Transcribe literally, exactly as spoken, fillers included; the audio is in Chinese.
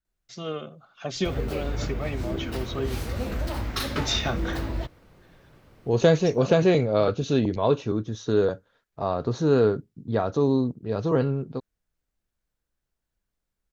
是还是有很多人喜欢羽毛球，所以不抢。我相信，我相信，呃，就是羽毛球，就是啊、都是亚洲亚洲人都